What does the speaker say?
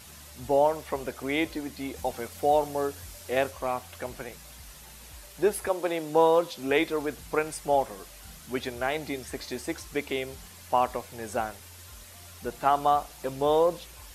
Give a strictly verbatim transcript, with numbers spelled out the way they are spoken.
born from the creativity of a former aircraft company. This company merged later with Prince Motor, which in nineteen sixty-six became part of Nissan. The Tama emerged